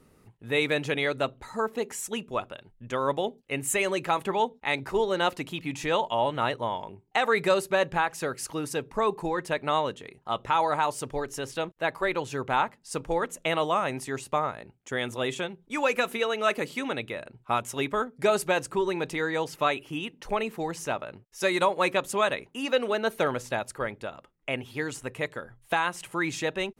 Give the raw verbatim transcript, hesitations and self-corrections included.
They've engineered the perfect sleep weapon. Durable, insanely comfortable, and cool enough to keep you chill all night long. Every Ghost bed packs their exclusive ProCore technology, a powerhouse support system that cradles your back, supports, and aligns your spine. Translation? You wake up feeling like a human again. Hot sleeper? Ghost bed's cooling materials fight heat twenty-four seven, so you don't wake up sweaty, even when the thermostat's cranked up. And here's the kicker. Fast, free shipping